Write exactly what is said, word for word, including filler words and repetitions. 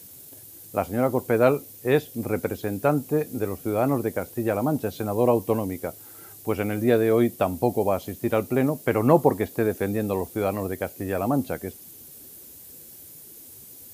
La señora Cospedal es representante de los ciudadanos de Castilla-La Mancha, es senadora autonómica. Pues en el día de hoy tampoco va a asistir al Pleno, pero no porque esté defendiendo a los ciudadanos de Castilla-La Mancha, que es